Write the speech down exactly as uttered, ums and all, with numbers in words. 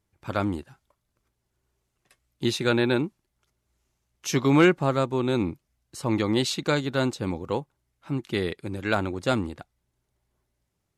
바랍니다. 이 시간에는 죽음을 바라보는 성경의 시각이란 제목으로 함께 은혜를 나누고자 합니다.